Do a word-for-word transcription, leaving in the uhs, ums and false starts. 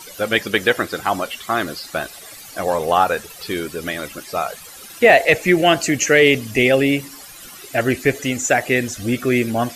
That makes a big difference in how much time is spent or allotted to the management side. Yeah, if you want to trade daily, every fifteen seconds, weekly, monthly,